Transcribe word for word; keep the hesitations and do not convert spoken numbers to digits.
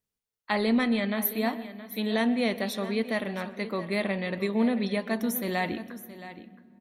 Alemania nazia, Finlandia eta sobietarren arteko gerren erdigune bilakatu zelarik.